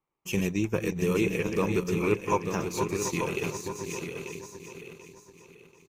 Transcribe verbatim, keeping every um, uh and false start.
کندی و ادعای اقدام به ترور پاپ توسط سی آی ای